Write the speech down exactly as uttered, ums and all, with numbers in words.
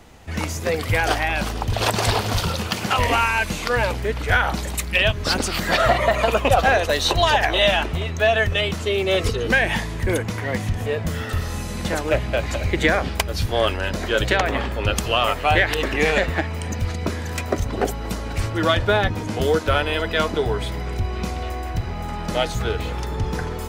These things gotta have a live shrimp. Good job. Yep, that's a that's a slab. Yeah, he's better than eighteen inches. Man, good gracious. Yep. Good job, Good job. That's fun, man. You gotta get on, on that fly. Yeah. Did good. We'll be right back with more Dynamic Outdoors. Nice fish.